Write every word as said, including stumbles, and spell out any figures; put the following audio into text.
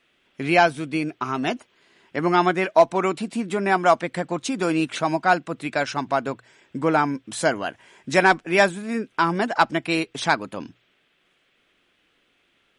রিয়াজউদ্দিন আহমেদ এবং আমাদের অপর অতিথির জন্য আমরা অপেক্ষা করছি দৈনিক সমকাল পত্রিকার সম্পাদক গোলাম সরওয়ার। জনাব রিয়াজউদ্দিন আহমেদ, আপনাকে স্বাগতম।